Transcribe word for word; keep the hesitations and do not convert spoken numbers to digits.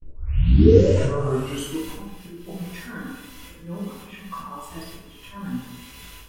Just the point of return. No option cause has been determined.